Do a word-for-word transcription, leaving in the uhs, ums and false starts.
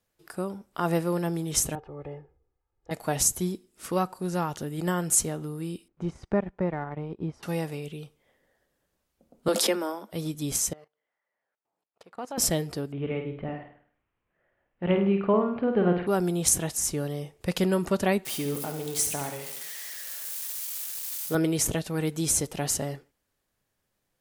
aveva un amministratore e questi fu accusato dinanzi a lui di sperperare i suoi averi. Lo chiamò e gli disse: «Che cosa sento dire di te? Rendi conto della tua amministrazione, perché non potrai più amministrare». L'amministratore disse tra sé: